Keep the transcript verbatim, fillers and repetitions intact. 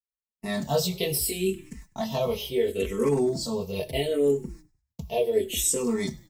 And as you can see, I have here the rule. So the annual average salary